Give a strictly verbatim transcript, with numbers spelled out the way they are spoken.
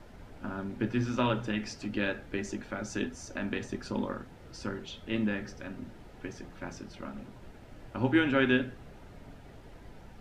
Um, but this is all it takes to get basic facets and basic Solr search indexed and basic facets running. I hope you enjoyed it.